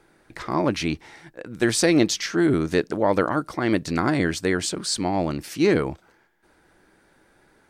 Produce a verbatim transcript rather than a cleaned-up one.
Ecology, they're saying it's true that while there are climate deniers, they are so small and few.